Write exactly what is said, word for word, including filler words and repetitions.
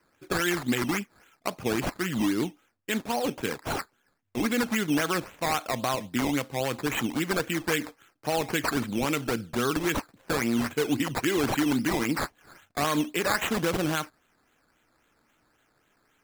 there is maybe a place for you in politics. Even if you've never thought about being a politician, even if you think politics is one of the dirtiest things that we do as human beings, um, it actually doesn't have